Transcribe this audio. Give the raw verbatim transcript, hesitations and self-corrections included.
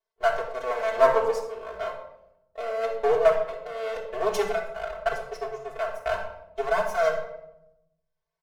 na te tereny nowowyspólnego, bo jednak ludzie wracają, arcypisarz wraca i wraca